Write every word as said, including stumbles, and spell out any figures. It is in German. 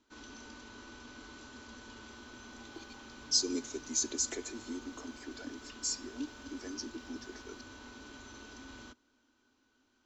Somit wird diese Diskette jeden Computer infizieren, wenn sie gebootet wird.